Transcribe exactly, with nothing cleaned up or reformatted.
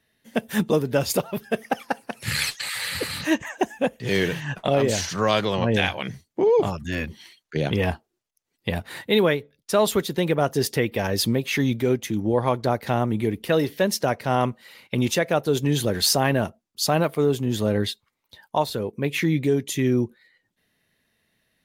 Blow the dust off. Dude, oh, I'm yeah. struggling with oh, yeah. that one. Woo. Oh, dude. Yeah. Yeah. Yeah. Anyway, tell us what you think about this take, guys. Make sure you go to warhog dot com, you go to kelly defense dot com, and you check out those newsletters. Sign up. Sign up for those newsletters. Also, make sure you go to